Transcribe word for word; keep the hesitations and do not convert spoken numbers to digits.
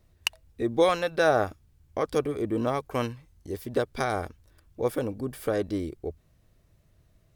Ebɔ no da a ɔtɔ do eduonu akron yɛ fida pa a wɔfrɛ no Good Friday wɔ .